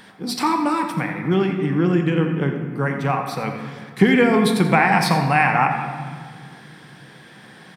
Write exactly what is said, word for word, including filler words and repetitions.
It was top notch, man. He really, he really did a, a great job. So kudos to Bass on that. I,